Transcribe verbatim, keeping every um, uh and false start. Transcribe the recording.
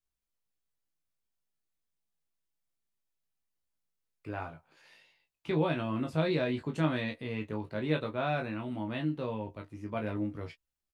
Claro. Qué bueno, no sabía. Y escúchame, eh, ¿te gustaría tocar en algún momento, participar de algún proyecto?